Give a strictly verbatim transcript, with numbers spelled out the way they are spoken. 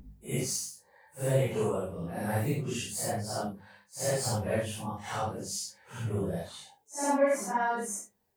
is very doable, and I think we should set some set some benchmark targets to do that. Some words about